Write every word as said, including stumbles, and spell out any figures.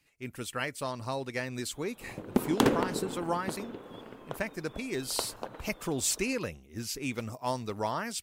Interest rates on hold again this week, but fuel prices are rising. In fact, it appears petrol stealing is even on the rise.